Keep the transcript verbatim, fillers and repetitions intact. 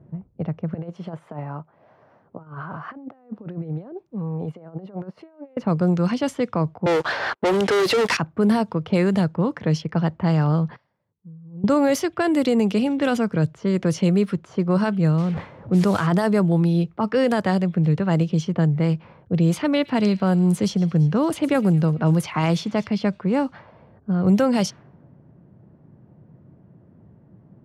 네 이렇게 보내주셨어요. 와 한 달 보름이면 음 이제 어느 정도 수영에 적응도 하셨을 거고 몸도 좀 가뿐하고 개운하고 그러실 것 같아요. 음 운동을 습관 들이는 게 힘들어서 그렇지 또 재미 붙이고 하면 운동 안 하면 몸이 뻐근하다 하는 분들도 많이 계시던데 우리 삼일팔일 번 쓰시는 분도 새벽 운동 너무 잘 시작하셨고요. 어 운동하시